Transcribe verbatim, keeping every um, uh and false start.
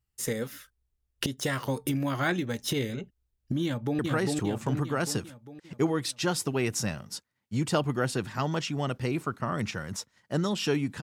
Sef, a price tool from Progressive. It works just the way it sounds. You tell Progressive how much you want to pay for car insurance, and they'll show you